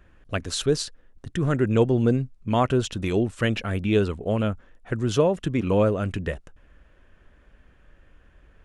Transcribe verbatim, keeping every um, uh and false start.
Like the Swiss, the two hundred noblemen, martyrs to the old French ideas of honor, had resolved to be loyal unto death.